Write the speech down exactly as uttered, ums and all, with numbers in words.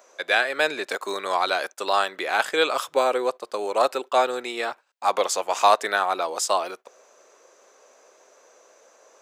دائما لتكونوا على اطلاع بآخر الأخبار والتطورات القانونية عبر صفحاتنا على وسائل التواصل